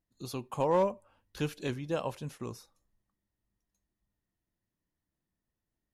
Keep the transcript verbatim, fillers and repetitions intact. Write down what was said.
Socorro trifft er wieder auf den Fluss.